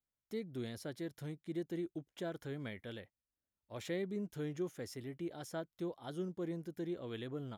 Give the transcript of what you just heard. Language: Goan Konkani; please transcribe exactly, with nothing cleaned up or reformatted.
प्रत्येक दुयेंसाचेर थंय कितें तरी उपचार थंय मेळटले. अशेंय बीन थंय ज्यो फॅसिलिटी आसात त्यो आजून पर्यंत तरी अवेलेबल ना.